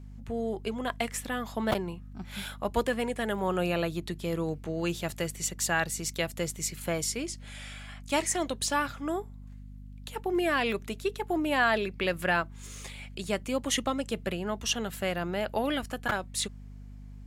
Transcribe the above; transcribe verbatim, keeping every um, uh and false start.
που ήμουνα έξτρα αγχωμένη. Mm-hmm. Οπότε δεν ήταν μόνο η αλλαγή του καιρού που είχε αυτές τις εξάρσεις και αυτές τις υφέσεις, και άρχισα να το ψάχνω και από μια άλλη οπτική και από μια άλλη πλευρά. Γιατί όπως είπαμε και πριν, όπως αναφέραμε, όλα αυτά τα ψυχολογικά